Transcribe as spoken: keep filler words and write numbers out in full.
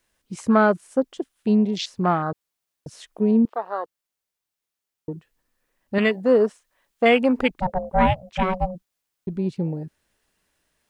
He smiled such a fiendish smile that screamed for help. And at this, Fagin picked up a great javelin to beat him with.